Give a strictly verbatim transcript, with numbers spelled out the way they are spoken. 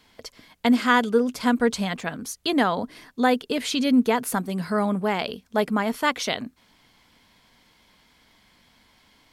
and had little temper tantrums, you know, like if she didn't get something her own way, like my affection.